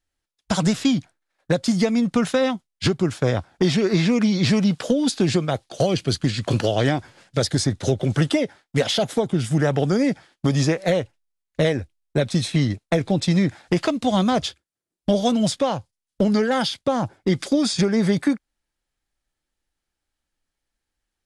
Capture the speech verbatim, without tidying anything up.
Par défi. La petite gamine peut le faire, je peux le faire. Et je, et je, lis, je lis Proust, je m'accroche parce que je ne comprends rien, parce que c'est trop compliqué. Mais à chaque fois que je voulais abandonner, je me disais, hé, hey, elle, la petite fille, elle continue. Et comme pour un match, on ne renonce pas, on ne lâche pas. Et Proust, je l'ai vécu